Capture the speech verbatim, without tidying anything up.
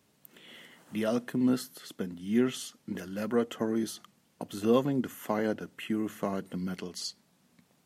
The alchemist spent years in their laboratories observing the fire that purified the metals.